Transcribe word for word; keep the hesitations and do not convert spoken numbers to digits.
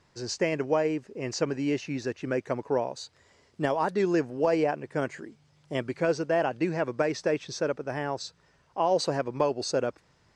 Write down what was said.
is a standard wave and some of the issues that you may come across. Now, I do live way out in the country, and because of that, I do have a base station set up at the house. I also have a mobile set up.